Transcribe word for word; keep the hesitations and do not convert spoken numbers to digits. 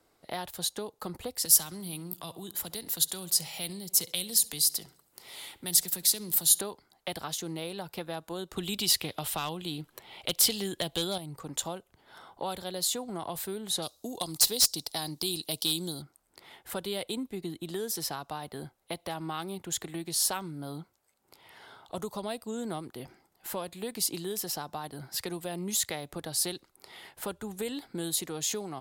er at forstå komplekse sammenhænge og ud fra den forståelse handle til alles bedste. Man skal for eksempel forstå, at rationaler kan være både politiske og faglige, at tillid er bedre end kontrol, og at relationer og følelser uomtvisteligt er en del af gamet. For det er indbygget i ledelsesarbejdet, at der er mange, du skal lykkes sammen med. Og du kommer ikke udenom det. For at lykkes i ledelsesarbejdet skal du være nysgerrig på dig selv, for du vil møde situationer,